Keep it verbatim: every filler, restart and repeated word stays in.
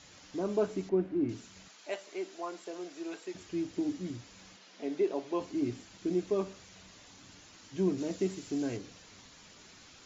Number sequence is S eight one seven zero six three two E and date of birth is twenty-first June nineteen sixty-nine.